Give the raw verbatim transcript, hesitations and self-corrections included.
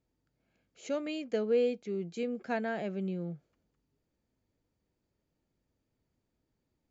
Show Me The Way to Gymkhana Avenue